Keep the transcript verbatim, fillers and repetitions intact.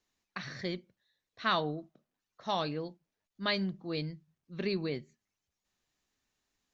achub, pawb, coel, maengwyn, friwydd